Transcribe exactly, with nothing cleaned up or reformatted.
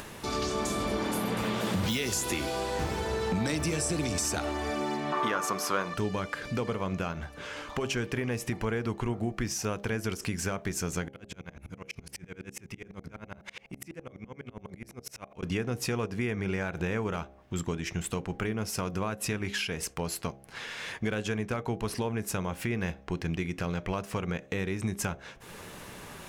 Vijesti. Medija servisa. Ja sam Sven Dubak, dobar vam dan. Počeo je trinaesti po redu krug upisa trezorskih zapisa za građane ročnosti devedeset jednog dana i ciljanog nominalnog iznosa od jedna zarez dvije milijarde eura uz godišnju stopu prinosa od dva zarez šest posto. Građani tako u poslovnicama F I N E putem digitalne platforme e-riznica